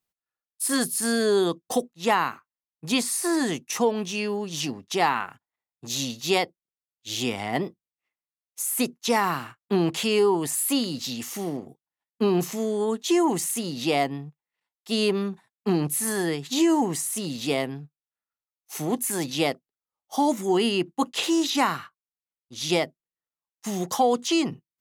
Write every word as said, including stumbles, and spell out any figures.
自知曲也，日思長夭有者，而曰言。食者吾求死而夫，吾夫有死焉。今吾子有死焉。夫子曰：何為不棄也？曰：夫可進。